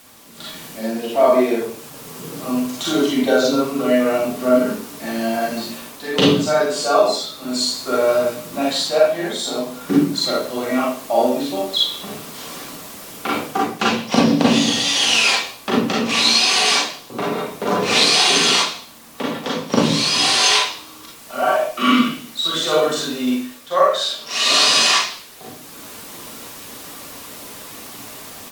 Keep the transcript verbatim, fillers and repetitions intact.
And there's probably a, um, two or three dozen of them going around the perimeter. And take a look inside the cells. That's the next step here. So we'll start pulling out all of these bolts. Switch over to the Torx.